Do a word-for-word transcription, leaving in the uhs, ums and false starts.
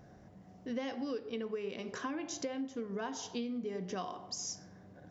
That would, in a way, encourage them to rush in their jobs.